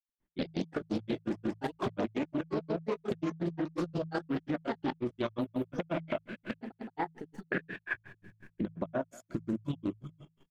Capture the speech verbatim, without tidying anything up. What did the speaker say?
Bayağı sıkıntı olur.